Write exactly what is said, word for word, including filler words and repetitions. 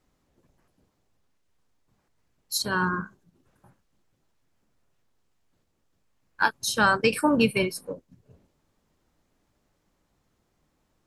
अच्छा। अच्छा, देखूंगी फिर इसको।